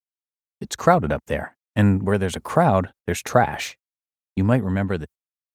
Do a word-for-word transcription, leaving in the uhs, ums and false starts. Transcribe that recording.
It's crowded up there, and where there's a crowd, there's trash. You might remember that